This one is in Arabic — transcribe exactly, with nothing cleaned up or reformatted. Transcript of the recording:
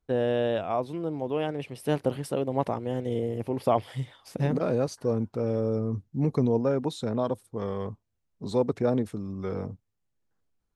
آه، اظن الموضوع يعني مش مستاهل ترخيص قوي، ده مطعم يعني فول وطعمية فاهم. لا يا اسطى انت ممكن والله. بص يعني اعرف آه، ضابط يعني في ال-